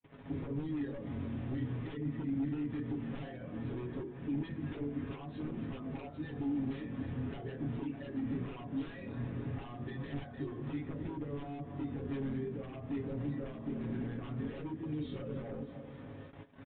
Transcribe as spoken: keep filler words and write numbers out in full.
we, uh, we basically needed to fire. So they took necessary precautions. Unfortunately, we went, that we had to take everything offline. Um, then they had to take a feeder off, take a generator off, take a feeder off, take a generator, until everything was shut down.